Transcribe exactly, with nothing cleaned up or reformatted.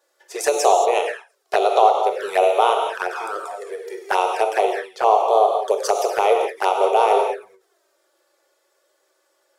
ซีซั่นสองเนี่ยแต่ละตอนจะมีอะไรบ้างนะครับอย่าลืมติดตามถ้าใครชอบก็กด ซับสไครบ์ ติดตามเราได้